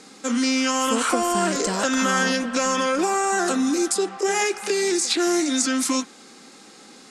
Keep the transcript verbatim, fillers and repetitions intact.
Me on a high, and I ain't gonna lie, I need to break these chains and forget.